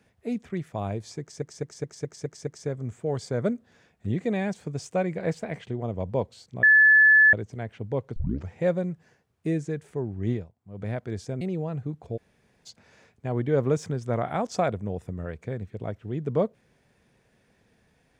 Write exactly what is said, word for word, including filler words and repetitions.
eight three five, six six six, six six six, six seven four seven. And you can ask for the study guide. It's actually one of our books, not but it's an actual book. Heaven, is it for real? We'll be happy to send anyone who calls. Now, we do have listeners that are outside of North America, and if you'd like to read the book,